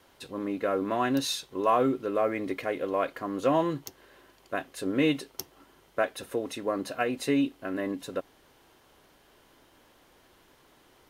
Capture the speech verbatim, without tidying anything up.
when we go minus, low, the low indicator light comes on, back to mid, back to forty-one to eighty, and then to the